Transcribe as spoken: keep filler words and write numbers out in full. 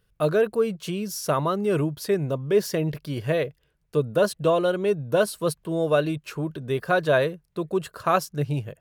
अगर कोई चीज़ सामान्य रूप से नब्बे सेंट की है तो दस डॉलर में दस वस्तुओं वाली छूट देखा जाए तो कुछ खास नहीं है।